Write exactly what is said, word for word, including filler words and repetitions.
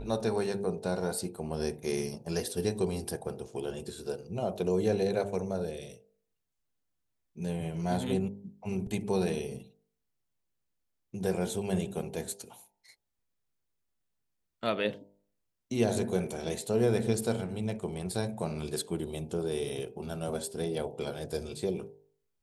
No te voy a contar así como de que la historia comienza cuando fulanito y sutano. No, te lo voy a leer a forma de, de más Ujú. bien un tipo de, de resumen y contexto. A ver. Y haz de cuenta, la historia de esta Remina comienza con el descubrimiento de una nueva estrella o planeta en el cielo.